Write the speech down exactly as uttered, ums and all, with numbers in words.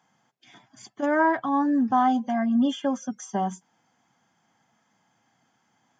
Spurred on by their initial success.